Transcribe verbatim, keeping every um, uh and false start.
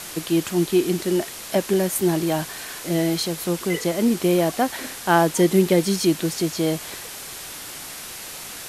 기 총기 인터넷 애플레스나리아 셰프소크 제 아니 데야다 아 제dunga 지지도 제